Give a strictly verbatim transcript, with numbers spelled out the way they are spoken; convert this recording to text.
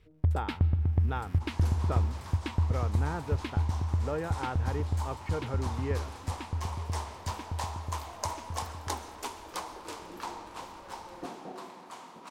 ता, नाम, तम र ना जस्ता लय आधारित अक्षरहरू लिएर